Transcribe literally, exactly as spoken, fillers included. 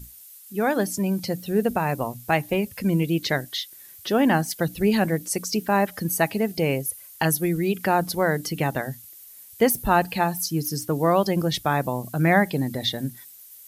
You're listening to Through the Bible by Faith Community Church. Join us for three hundred sixty-five consecutive days as we read God's Word together. This podcast uses the World English Bible, American Edition,